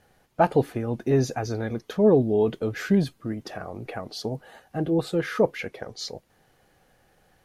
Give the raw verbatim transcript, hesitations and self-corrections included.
Battlefield is as an electoral ward of Shrewsbury Town Council and also Shropshire Council.